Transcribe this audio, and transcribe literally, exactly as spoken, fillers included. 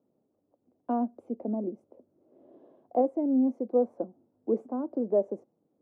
A psicanalista. Essa é a minha situação. O status dessa